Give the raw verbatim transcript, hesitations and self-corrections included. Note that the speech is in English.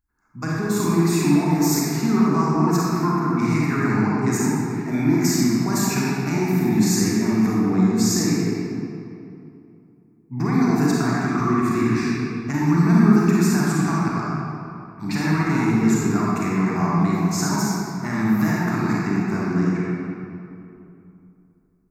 But it also makes you more insecure about what is appropriate behavior and what isn't, and makes you question anything you say and the way you say it. Bring all this back to creative leadership, and remember the two steps we talked about. Generating ideas without caring about making sense, and then connecting them later.